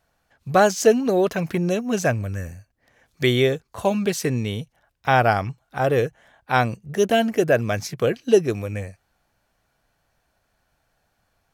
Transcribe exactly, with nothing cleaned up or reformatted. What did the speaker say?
बासजों न'आव थांफिननो मोजां मोनो। बेयो खम बेसेननि, आराम आरो आं गोदान-गोदान मानसिफोर लोगो मोनो।